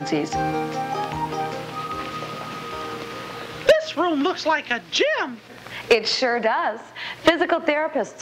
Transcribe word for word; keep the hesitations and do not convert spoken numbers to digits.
This room looks like a gym. It sure does. Physical therapists